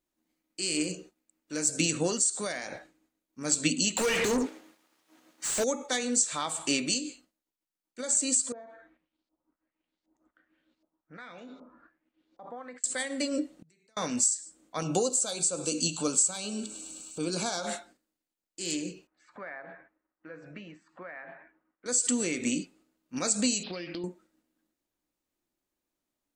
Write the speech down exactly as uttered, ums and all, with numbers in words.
A plus B whole square must be equal to four times half A B plus C square. Now, upon expanding the terms on both sides of the equal sign, we will have A square plus B square plus two A B must be equal to